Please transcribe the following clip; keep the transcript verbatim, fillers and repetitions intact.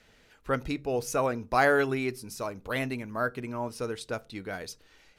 from people selling buyer leads and selling branding and marketing and all this other stuff to you guys.